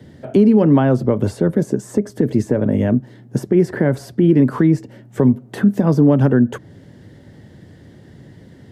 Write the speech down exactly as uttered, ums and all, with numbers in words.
eighty-one miles above the surface at six fifty-seven a m, the spacecraft's speed increased from two thousand one hundred